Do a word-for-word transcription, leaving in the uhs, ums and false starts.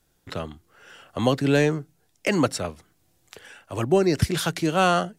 אותם. אמרתי להם, אין מצב. אבל בואו אני אתחיל חקירה